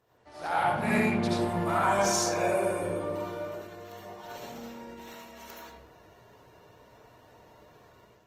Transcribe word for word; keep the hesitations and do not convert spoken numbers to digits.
I think to myself,